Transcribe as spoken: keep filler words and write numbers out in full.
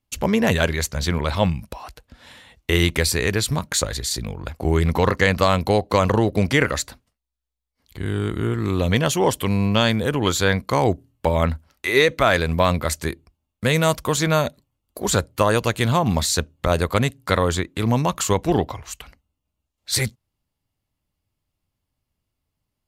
Jospa minä järjestän sinulle hampaat. Eikä se edes maksaisi sinulle, kuin korkeintaan kookkaan ruukun kirkasta. Kyllä, minä suostun näin edulliseen kauppaan. Epäilen vankasti. Meinaatko sinä kusettaa jotakin hammasseppää, joka nikkaroisi ilman maksua purukaluston? Sitten